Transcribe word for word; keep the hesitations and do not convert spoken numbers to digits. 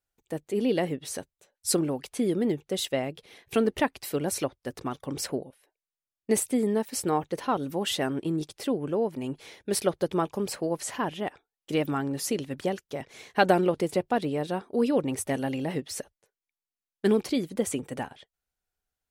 i lilla huset som låg tio minuters väg från det praktfulla slottet Malcolmshov. När Stina för snart ett halvår sedan ingick trolovning med slottet Malcolmshovs herre, grev Magnus Silverbjälke, hade han låtit reparera och iordningställa lilla huset. Men hon trivdes inte där.